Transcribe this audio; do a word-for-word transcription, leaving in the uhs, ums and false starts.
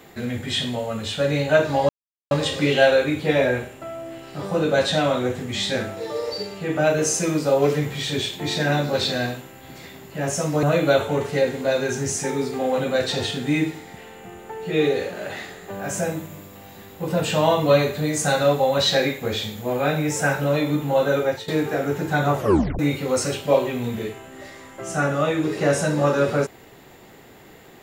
می پیش مامانش، ولی اینقدر مامانش بیقراری کرد، خود بچه هم البته بیشتر، که بعد از سه روز آوردیم پیشش پیش هم باشن که اصلا با اینهایی برخورد کردیم. بعد از این سه روز مامان بچه شدید که اصلا گفتم شما هم باید تو این صحنه ها با ما شریک باشین. واقعا یه صحنه‌ای بود مادر و بچه، البته تنها فرزندی که واسش باقی مونده، صحنه‌ای بود که اصلا مادر و